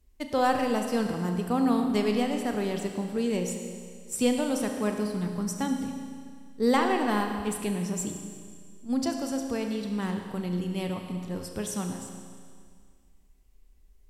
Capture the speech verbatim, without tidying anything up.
Toda relación, romántica o no, debería desarrollarse con fluidez, siendo los acuerdos una constante. La verdad es que no es así. Muchas cosas pueden ir mal con el dinero entre dos personas.